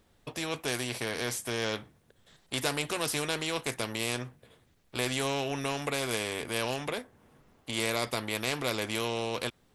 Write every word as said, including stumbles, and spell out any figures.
motivo te dije, este, y también conocí a un amigo que también le dio un nombre de, de hombre y era también hembra, le dio